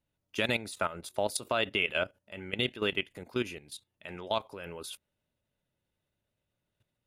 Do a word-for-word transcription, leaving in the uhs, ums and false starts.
Jennings found falsified data and manipulated conclusions, and Laughlin was